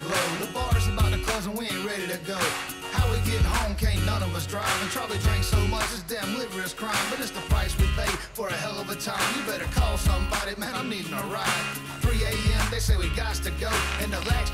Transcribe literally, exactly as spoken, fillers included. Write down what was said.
glow. The bar's about to close and we ain't ready to go. How we get home can't none of us drive. And Charlie drank so much his damn liver is crying. But it's the price we pay for a hell of a time. You better call somebody, man, I'm needing a ride. three A M they say we got to go. And the latch